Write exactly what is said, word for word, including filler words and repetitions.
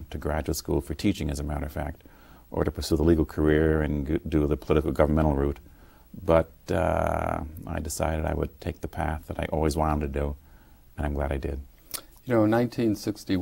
to graduate school for teaching, as a matter of fact, or to pursue the legal career and do the political governmental route. But uh, I decided I would take the path that I always wanted to do, and I'm glad I did. You know, in nineteen sixty-one,